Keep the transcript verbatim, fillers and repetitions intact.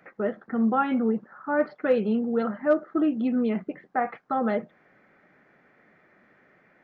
rest combined with hard training will hopefully give me a six-pack stomach.